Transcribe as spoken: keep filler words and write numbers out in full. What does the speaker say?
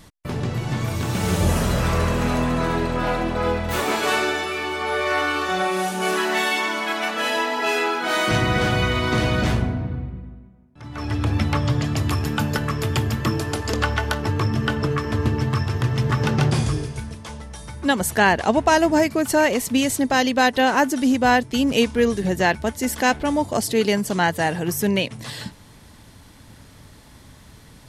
नमस्कार। अब पालो भएको छ एसबीएस नेपालीबाट आज बिहीबार तीन अप्रिल दुई हजार पच्चीस का प्रमुख अस्ट्रेलियन समाचारहरू सुन्ने।